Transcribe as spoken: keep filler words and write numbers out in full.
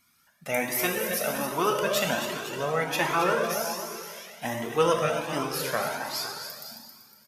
They are descendants of the Willapa Chinook, Lower Chehalis, and Willapa Hills tribes.